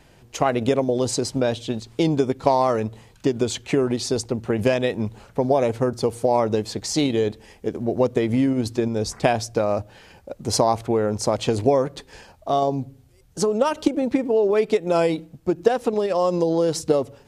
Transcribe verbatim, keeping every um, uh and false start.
tried to get a malicious message into the car, and did the security system prevent it? And from what I've heard so far, they've succeeded. It, what they've used in this test, uh, the software and such, has worked. Um, so not keeping people awake at night, but definitely on the list of